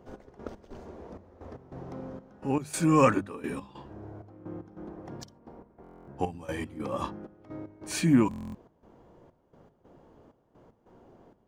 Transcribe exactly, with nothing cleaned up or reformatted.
オスワルドよ。お前には強く